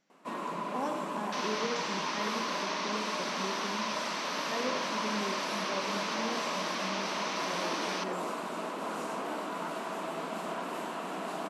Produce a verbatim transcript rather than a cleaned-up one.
All are areas in highly structured population, higher student rates involving seniors and community scholars and researchers.